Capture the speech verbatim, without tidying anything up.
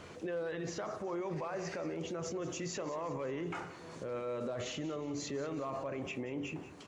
ele se apoiou basicamente nessa notícia nova aí, uh, da China anunciando aparentemente